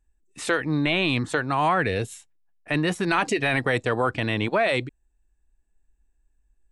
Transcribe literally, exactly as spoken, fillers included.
certain names, certain artists, and this is not to denigrate their work in any way.